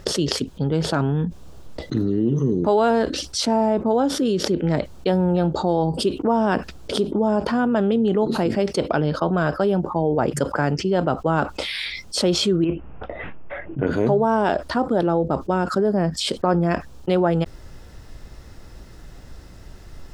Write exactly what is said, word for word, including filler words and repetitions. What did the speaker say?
สี่สิบเองด้วยซ้ำเพราะว่าใช่เพราะว่าสี่สิบเนี่ยยังยังพอคิดว่าคิดว่าถ้ามันไม่มีโรคภัยไข้เจ็บอะไรเข้ามาก็ยังพอไหวกับการที่จะแบบว่าใช้ชีวิต uh-huh. เพราะว่าถ้าเผื่อเราแบบว่าเขาเรียกไงตอนเนี้ยในวัยเนี้ย